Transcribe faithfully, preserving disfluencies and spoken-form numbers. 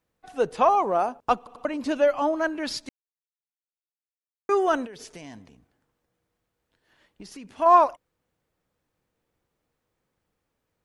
the Torah according to their own understanding, true understanding. You see, Paul